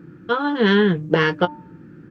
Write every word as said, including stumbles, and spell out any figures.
Có ha, bà có